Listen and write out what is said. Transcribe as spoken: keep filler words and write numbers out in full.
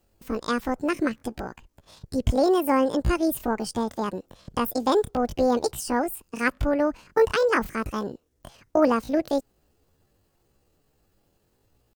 von Erfurt nach Magdeburg. Die Pläne sollen in Paris vorgestellt werden. Das Event bot B M X-Shows, Radpolo und ein Laufradrennen. Olaf Ludwig